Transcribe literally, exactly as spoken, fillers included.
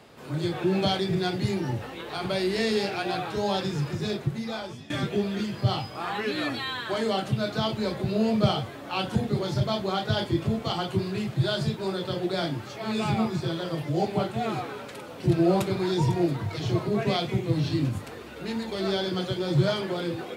mwenye kuumba ardhi na mbingu, ambaye yeye anatoa riziki zetu bila kumlipa. Kwa hiyo hatuna tabu ya kumuomba atupe, kwa sababu hata akitupa hatumlipi. Sasa sisi tuna tabu gani? Mwenyezi Mungu si anataka kuombwa tu, tumuombe Mwenyezi Mungu kesho kutwa atupe ushindi. Mimi kwenye yale matangazo yangu wale